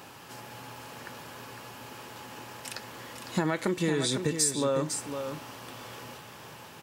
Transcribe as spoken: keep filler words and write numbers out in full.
Yeah, my computer's, yeah, my computer's a bit slow. A bit slow.